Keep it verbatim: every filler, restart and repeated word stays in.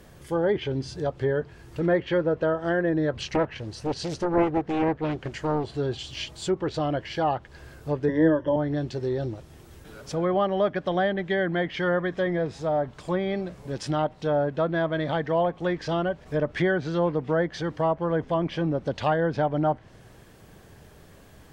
perforations up here to make sure that there aren't any obstructions. This is the way that the airplane controls the sh supersonic shock of the air going into the inlet. So we want to look at the landing gear and make sure everything is uh, clean. It's not, uh, doesn't have any hydraulic leaks on it. It appears as though the brakes are properly functioned, that the tires have enough